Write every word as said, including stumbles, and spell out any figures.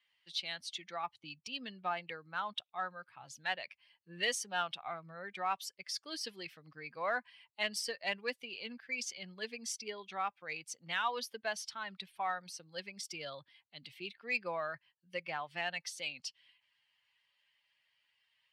the chance to drop the Demon Binder Mount Armor cosmetic. This Mount Armor drops exclusively from Grigor, and so and with the increase in Living Steel drop rates, now is the best time to farm some Living Steel and defeat Grigor, the Galvanic Saint.